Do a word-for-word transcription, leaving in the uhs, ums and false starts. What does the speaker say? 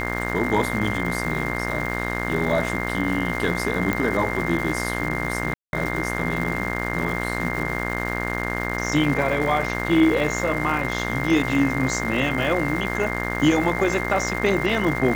Eu gosto muito de ir no cinema, sabe? E eu acho que, que é, é muito legal poder ver esses filmes no cinema. Às vezes também não, não é possível. Sim, cara, eu acho que essa magia de ir no cinema é única e é uma coisa que tá se perdendo um pouco